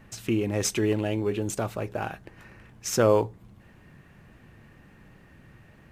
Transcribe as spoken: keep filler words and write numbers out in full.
philosophy and history and language and stuff like that. So